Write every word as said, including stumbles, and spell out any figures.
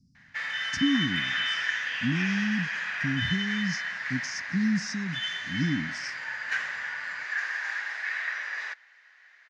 Teams made for his exclusive use.